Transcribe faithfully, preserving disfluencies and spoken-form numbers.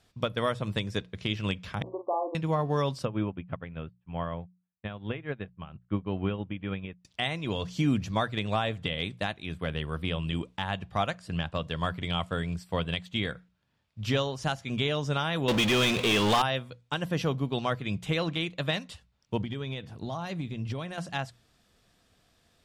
but there are some things that occasionally kind of dive into our world, so we will be covering those tomorrow. Now, later this month, Google will be doing its annual huge Marketing Live Day. That is where they reveal new ad products and map out their marketing offerings for the next year. Jill Saskin-Gales and I will be doing a live, unofficial Google Marketing Tailgate event. We'll be doing it live. You can join us, ask